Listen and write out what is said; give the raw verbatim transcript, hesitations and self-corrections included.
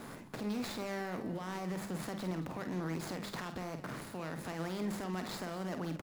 Can you share why this was such an important research topic for Filene, so much so that we